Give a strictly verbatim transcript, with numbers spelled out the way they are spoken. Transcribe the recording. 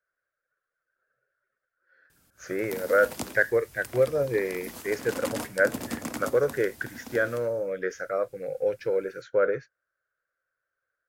Sí, ¿verdad? ¿Te acuer- te acuerdas de, de este tramo final? Me acuerdo que Cristiano le sacaba como ocho goles a Suárez